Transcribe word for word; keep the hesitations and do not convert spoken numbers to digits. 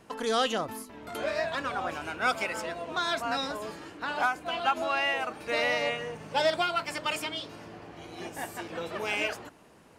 Criollos. Eh, ah, no, no, bueno, no, no, no quiere, señor. Más nos. Hasta, hasta la muerte. La del guagua que se parece a mí. Si los muestro.